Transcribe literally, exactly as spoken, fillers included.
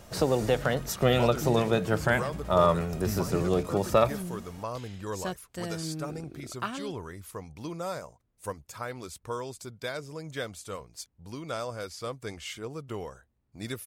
Looks a little different. Screen looks a little bit different. Um, this is the really cool stuff. For the mom in your life with a stunning piece of jewelry from Blue Nile. From timeless pearls to dazzling gemstones, Blue Nile has something she'll adore. Need a